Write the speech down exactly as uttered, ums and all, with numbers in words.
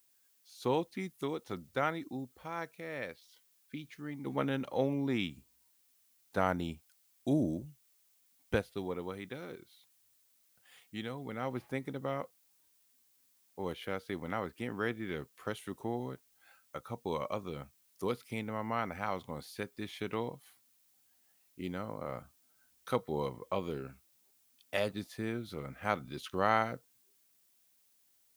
Salty Thoughts of Donnie Oo podcast featuring the one and only Donnie Oo, best of whatever he does. You know, when I was thinking about, or should I say, when I was getting ready to press record, a couple of other thoughts came to my mind of how I was going to set this shit off. You know, a couple of other adjectives on how to describe